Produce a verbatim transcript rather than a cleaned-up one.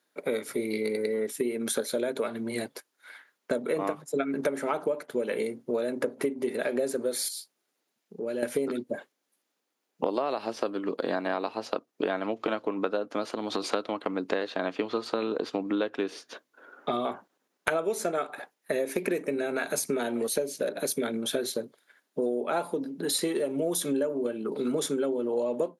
آه، في في مسلسلات وانميات. طب انت اه. مثلا انت مش معاك وقت ولا ايه، ولا انت بتدي اجازة بس، ولا فين انت؟ والله على حسب ال... يعني على حسب، يعني ممكن اكون بدأت مثلا مسلسلات وما كملتهاش. يعني في مسلسل اسمه بلاك ليست. اه انا بص انا آه، فكرة ان انا اسمع المسلسل اسمع المسلسل واخد سي- الموسم الاول الموسم الاول وابطل